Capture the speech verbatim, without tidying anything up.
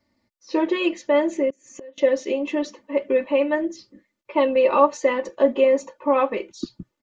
Certain expenses, such as interest repayments, can be offset against profits.